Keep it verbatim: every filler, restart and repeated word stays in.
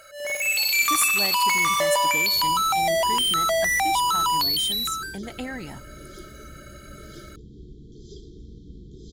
This led to the investigation and improvement of fish populations in the area.